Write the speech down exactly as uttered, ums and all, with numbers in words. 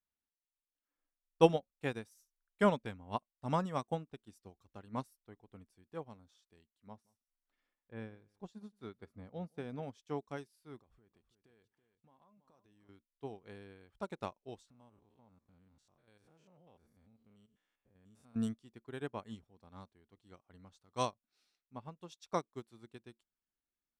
どうも、K です。今日のテーマは、たまにはコンテキストを語りますということについてお話ししていきます。えー少しずつですね、音声の視聴回数が増えてきて、まあ、アンカーで言うと、えー、に桁を下回ることになりました。えー最初の方はですね、本当に、えーに、さんにん聞いてくれればいい方だなという時がありましたが、まあ、半年近く続けてき